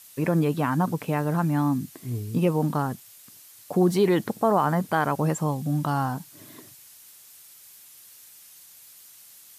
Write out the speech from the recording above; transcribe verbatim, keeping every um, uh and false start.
이런 얘기 안 하고 계약을 하면 음. 이게 뭔가 고지를 똑바로 안 했다라고 해서 뭔가